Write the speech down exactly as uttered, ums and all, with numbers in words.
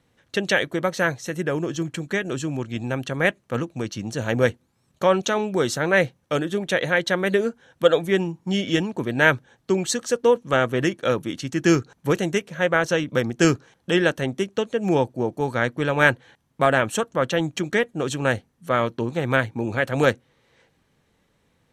Chân chạy Quế Bắc Giang sẽ thi đấu nội dung chung kết nội dung một nghìn năm trăm mét vào lúc mười chín giờ hai mươi. Còn trong buổi sáng nay, ở nội dung chạy hai trăm mét nữ, vận động viên Nhi Yến của Việt Nam tung sức rất tốt và về đích ở vị trí thứ tư với thành tích hai mươi ba giây bảy mươi tư. Đây là thành tích tốt nhất mùa của cô gái quê Long An, bảo đảm suất vào tranh chung kết nội dung này vào tối ngày mai mùng hai tháng mười.